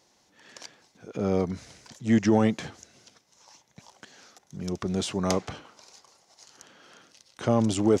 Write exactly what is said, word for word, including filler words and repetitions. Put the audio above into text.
um, U-joint. Let me open this one up. Comes with